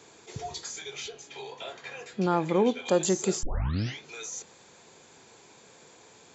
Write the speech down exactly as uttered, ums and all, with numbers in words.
наврут таджикистан.